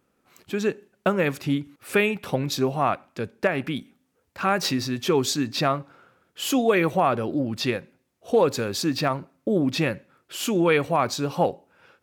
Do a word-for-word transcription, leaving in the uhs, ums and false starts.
就是 N F T 非同质化的代币，它其实就是将数位化的物件，或者是将物件数位化之后